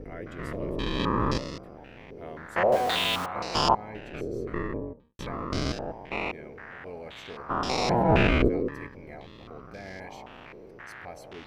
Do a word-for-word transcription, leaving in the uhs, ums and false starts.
I just left um, something I just sound, you know, a little extra without taking out the whole dash. It's possibly